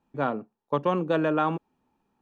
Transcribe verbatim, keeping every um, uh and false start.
gal ko toon galle laamu